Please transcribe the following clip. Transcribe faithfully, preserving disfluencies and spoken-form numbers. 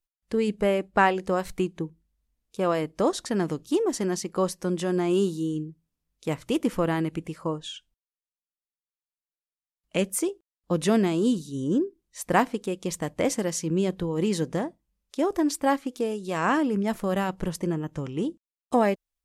του είπε πάλι το αυτί του. Και ο αετός ξαναδοκίμασε να σηκώσει τον Τζο να ήγιειν, και αυτή τη φορά ανεπιτυχώς. Έτσι, ο Τζο να ήγιειν στράφηκε και στα τέσσερα σημεία του ορίζοντα, και όταν στράφηκε για άλλη μια φορά προς την Ανατολή, ο αετός